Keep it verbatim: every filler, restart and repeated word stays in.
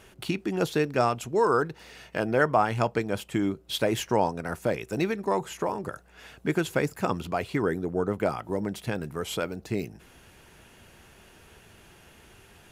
keeping us in God's Word and thereby helping us to stay strong in our faith and even grow stronger, because faith comes by hearing the Word of God. Romans ten and verse seventeen.